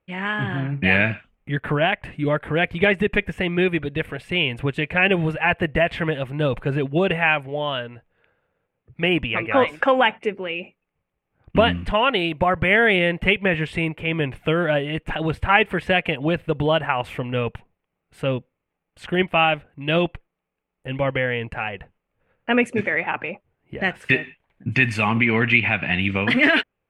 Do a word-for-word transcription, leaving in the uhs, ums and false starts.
Yeah. Mm-hmm. Yeah. You're correct. You are correct. You guys did pick the same movie but different scenes, which it kind of was at the detriment of Nope, because it would have won, maybe, I guess. Co- collectively. But mm. Tawny, Barbarian, tape measure scene came in third. Uh, it t- was tied for second with the Bloodhouse from Nope. So Scream five, Nope, and Barbarian tied. That makes me very happy. Yeah. That's good. Did, did Zombie Orgy have any votes?